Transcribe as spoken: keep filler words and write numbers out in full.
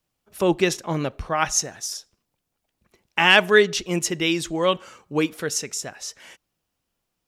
focused on the process. Average in today's world, wait for success.